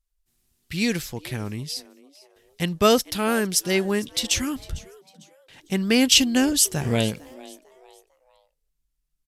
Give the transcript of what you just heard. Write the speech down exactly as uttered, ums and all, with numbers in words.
beautiful counties, and both times they went to Trump. And Manchin knows that. Right.